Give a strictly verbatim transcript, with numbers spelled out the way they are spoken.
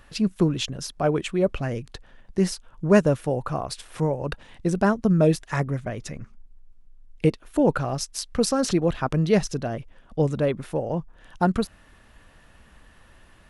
foolishness by which we are plagued, this weather forecast fraud is about the most aggravating. It forecasts precisely what happened yesterday, or the day before, and pre-